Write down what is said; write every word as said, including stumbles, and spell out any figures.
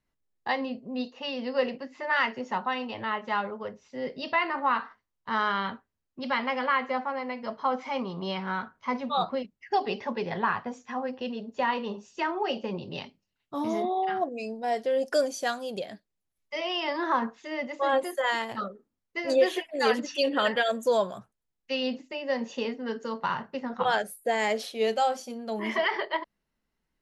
啊，你你可以，如果你不吃辣，就少放一点辣椒。如果吃一般的话，啊、你把那个辣椒放在那个泡菜里面哈、它就不会特别特别的辣，但是它会给你加一点香味在里面，就是这哦，样，明白，就是更香一点。对，很好吃。就是哇这是一塞，种，这是你是这是一你是种经常这样做吗？对，这是一种茄子的做法，非常好哇吃。塞，学到新东西。